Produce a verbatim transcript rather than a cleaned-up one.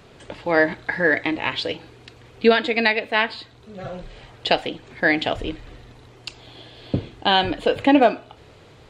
for her and Ashley. Do you want chicken nuggets, Ash? No. Chelsea, her and Chelsea. Um, so it's kind of a